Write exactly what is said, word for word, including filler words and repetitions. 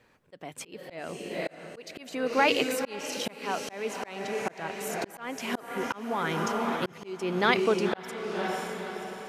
the better you feel, which gives you a great excuse to check out Berry's range of products designed to help you unwind, including night body butter,